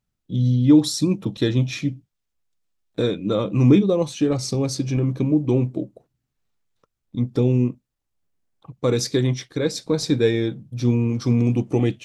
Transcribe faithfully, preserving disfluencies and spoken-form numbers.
E eu sinto que a gente, é, na- no meio da nossa geração, essa dinâmica mudou um pouco. Então, parece que a gente cresce com essa ideia de um, de um mundo